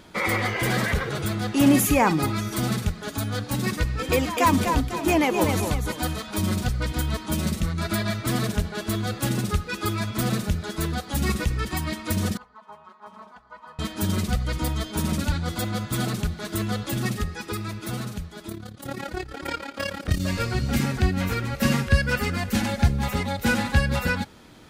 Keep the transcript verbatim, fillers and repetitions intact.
Iniciamos. El campo tiene voz.